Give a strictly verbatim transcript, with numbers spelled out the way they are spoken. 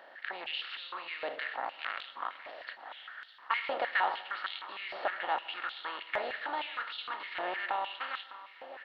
for you to show you a different perspective. I think a thousand percent you summed it up beautifully. Are you familiar with human design at all?